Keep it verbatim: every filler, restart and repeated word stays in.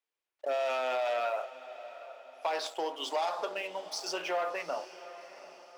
uh, faz todos lá, também não precisa de ordem não.